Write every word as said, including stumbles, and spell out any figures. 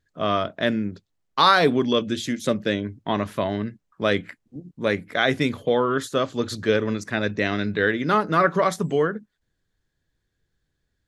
Uh, and I would love to shoot something on a phone. Like, like I think horror stuff looks good when it's kind of down and dirty. Not, not across the board.